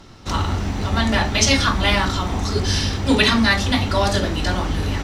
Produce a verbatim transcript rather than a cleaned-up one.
แล้วมันแบบไม่ใช่ครั้งแรกค่ะหมอคือหนูไปทำงานที่ไหนก็เจอแบบนี้ตลอดเลย